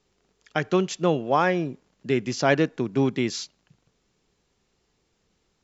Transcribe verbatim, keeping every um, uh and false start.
I don't know why they decided to do this.